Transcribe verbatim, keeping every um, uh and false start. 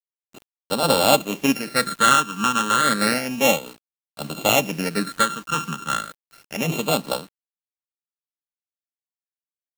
The other the secret exercise of Mama Ray and Larry and Dave, and besides will be a big special Christmas card. And incidentally,